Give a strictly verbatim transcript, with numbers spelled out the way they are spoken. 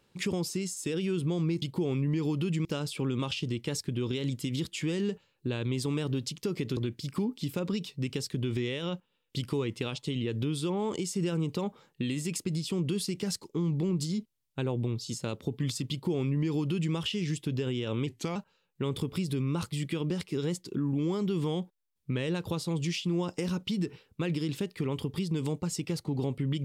Concurrencer sérieusement Mepico en numéro deux du tas sur le marché des casques de réalité virtuelle. La maison mère de TikTok est de Pico qui fabrique des casques de V R. Pico a été racheté il y a deux ans et ces derniers temps, les expéditions de ces casques ont bondi. Alors bon, si ça a propulsé Pico en numéro deux du marché juste derrière Meta, l'entreprise de Mark Zuckerberg reste loin devant. Mais la croissance du chinois est rapide malgré le fait que l'entreprise ne vend pas ses casques au grand public